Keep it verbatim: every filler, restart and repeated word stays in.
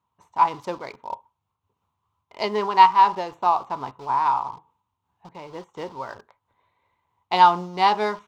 I am so grateful. And then when I have those thoughts, I'm like, wow, okay, this did work. And I'll never